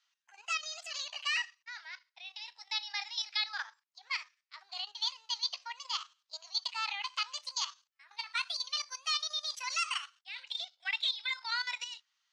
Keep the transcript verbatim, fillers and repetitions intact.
குந்தாணின்னு சொல்லிட்டு இருக்கா? ஆமா, ரெண்டு பேரும் குந்தாணி மாதிரி இருக்காளுவோ. அம்மா, அவங்க ரெண்டு பேரும் இந்த வீட்டு பொண்ணுங்க, எங்க வீட்டுக்காரரோட தங்கச்சிங்க. அவங்கள பார்த்து இனிமேல் குந்தாணின்னு நீ சொல்லாத. ஏன்டி உனக்கு இவ்வளவு கோவம் வருது?